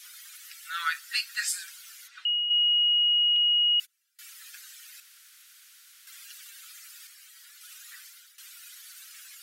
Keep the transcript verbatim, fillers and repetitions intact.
No, I think this is the...